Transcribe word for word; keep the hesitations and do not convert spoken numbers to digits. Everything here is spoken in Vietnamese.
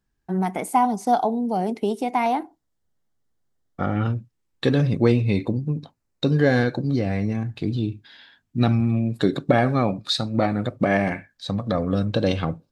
Mà tại sao hồi xưa ông với Thúy chia tay á? À, cái đó thì quen thì cũng tính ra cũng dài nha, kiểu gì năm từ cấp ba đúng không, xong ba năm cấp ba xong bắt đầu lên tới đại học